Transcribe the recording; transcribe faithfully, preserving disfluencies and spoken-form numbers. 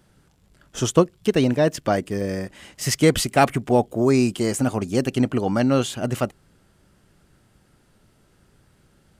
Σωστό. Κοίτα, γενικά έτσι πάει και στη σκέψη κάποιου που ακούει και στεναχωριέται και είναι πληγωμένος, αντιφατικά.